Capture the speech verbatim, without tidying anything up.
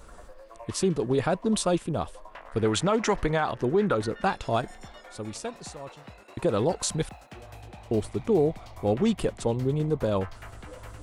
It seemed that we had them safe enough, for there was no dropping out of the windows at that height, so we sent the sergeant to get a locksmith to force the door while we kept on ringing the bell.